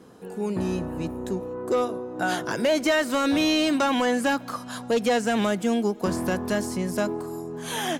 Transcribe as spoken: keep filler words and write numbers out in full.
kuni vituko. ah. Amejazwa mimba mwenzako, wejaza majungu kwa statasi zako.